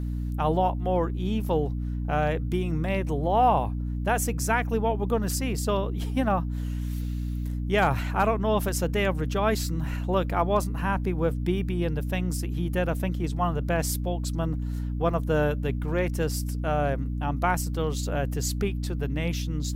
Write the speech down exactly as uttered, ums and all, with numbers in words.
a lot more evil uh, being made law. That's exactly what we're going to see. So, you know, yeah, I don't know if it's a day of rejoicing. Look, I wasn't happy with Bibi and the things that he did. I think he's one of the best spokesmen, one of the, the greatest um, ambassadors uh, to speak to the nations,